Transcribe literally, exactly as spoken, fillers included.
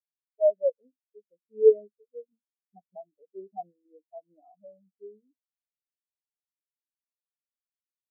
quay về ít tôi sẽ chia cái, cái mặt bằng của tôi thành nhiều phòng nhỏ hơn chứ.